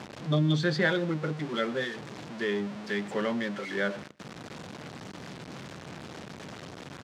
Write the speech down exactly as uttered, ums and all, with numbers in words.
no, no sé si es algo muy particular de, de, de Colombia en realidad.